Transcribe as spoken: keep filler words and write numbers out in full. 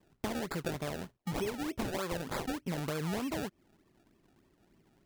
Better together. J D Power Suite number number